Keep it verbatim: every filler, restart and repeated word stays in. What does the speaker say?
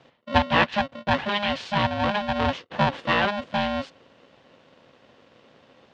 But Doctor Bahuna said one of the most profound things